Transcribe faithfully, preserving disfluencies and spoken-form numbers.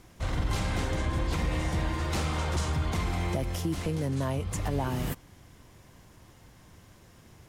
They're keeping the night alive.